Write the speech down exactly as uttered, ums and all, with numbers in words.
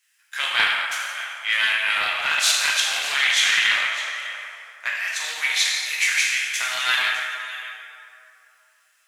come out. And uh, that's that's always a uh, that's always an interesting time.